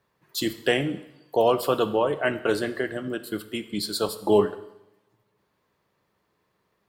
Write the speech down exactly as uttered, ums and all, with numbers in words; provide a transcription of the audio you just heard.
Chieftain called for the boy and presented him with fifty pieces of gold.